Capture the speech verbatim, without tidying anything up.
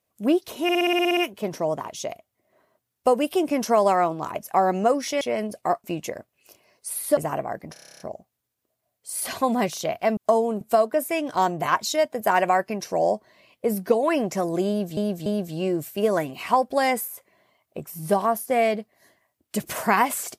We can't control that shit. But we can control our own lives, our emotions, our future. So it's out of our control. So much shit. And own focusing on that shit that's out of our control is going to leave, leave, leave you feeling helpless, exhausted, depressed,